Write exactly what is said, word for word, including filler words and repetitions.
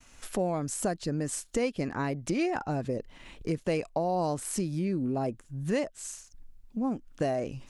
form such a mistaken idea of it if they all see you like this, won't they?